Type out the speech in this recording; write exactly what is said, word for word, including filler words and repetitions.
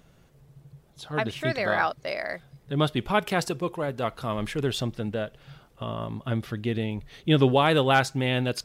It's hard I'm to sure think they're about. out there. There must be podcast at book riot dot com. I'm sure there's something that um, I'm forgetting. You know, the Why the Last Man, that's